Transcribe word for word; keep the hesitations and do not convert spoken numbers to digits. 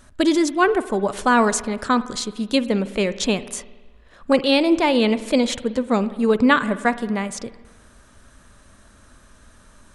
But it is wonderful what flowers can accomplish if you give them a fair chance. When Anne and Diana finished with the room, you would not have recognized it.